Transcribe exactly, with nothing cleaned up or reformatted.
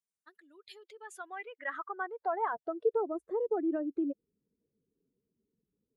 Bank ଲୁଟ୍ ହେଉଥିବା ସମୟରେ ଗ୍ରାହକମାନେ ତଳେ ଆତଙ୍କିତ ଅବସ୍ଥାରେ ପଡ଼ି ରହିଥିଲେ।